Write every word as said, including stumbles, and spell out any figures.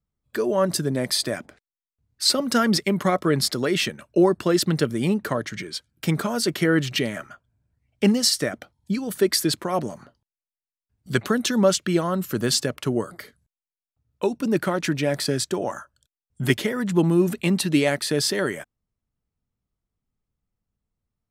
Go on to the next step. Sometimes improper installation or placement of the ink cartridges can cause a carriage jam. In this step, you will fix this problem. The printer must be on for this step to work. Open the cartridge access door. The carriage will move into the access area.